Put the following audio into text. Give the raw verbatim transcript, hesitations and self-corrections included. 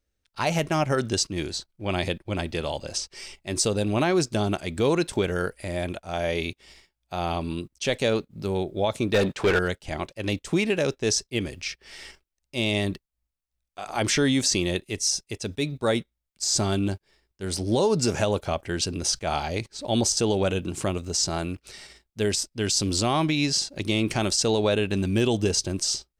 I had not heard this news when I had when I did all this. And so then when I was done, I go to Twitter and I um, check out the Walking Dead Twitter account, and they tweeted out this image. And I'm sure you've seen it. It's it's a big bright sun. There's loads of helicopters in the sky, it's almost silhouetted in front of the sun. There's there's some zombies, again, kind of silhouetted in the middle distance